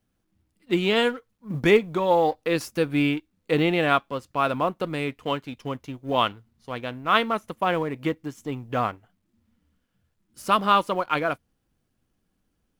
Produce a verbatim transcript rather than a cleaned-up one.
The end big goal is to be in Indianapolis by the month of May twenty twenty-one. So I got nine months to find a way to get this thing done. Somehow, someway, I gotta